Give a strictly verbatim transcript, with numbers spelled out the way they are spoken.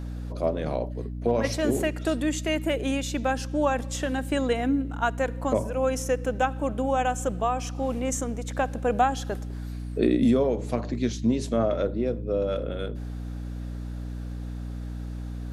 Kanë hapur. Me qenë se këto dy shtete i ishi bashkuar që në fillim, atër konsideroj se të dakorduara së bashku nisën diçka të përbashkët? Jo, faktikisht nisma rrjedh